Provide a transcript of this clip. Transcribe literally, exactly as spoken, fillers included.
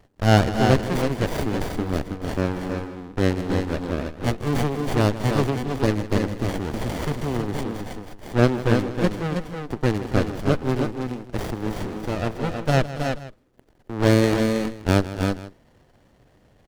Uh, it's eventually get to us too much, then, then, then, then that's alright. And even, yeah, everything then, then, then, then, then, depending on it's not really, really a solution. So I've looked at where, um, um,